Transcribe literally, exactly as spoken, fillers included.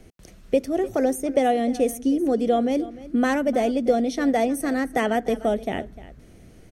به طور خلاصه برایان چسکی مدیرعامل مرا به دلیل دانشم در این صنعت دعوت به کار کرد.